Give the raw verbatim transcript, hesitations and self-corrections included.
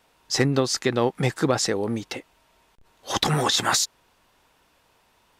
千之助の目配せを見て、お供をします。